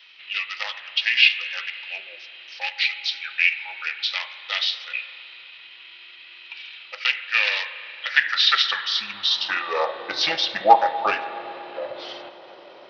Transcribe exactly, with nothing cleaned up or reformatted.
you know, the documentation of having global functions in your main program is not the best thing. I think uh, I think the system seems to uh, it seems to be working pretty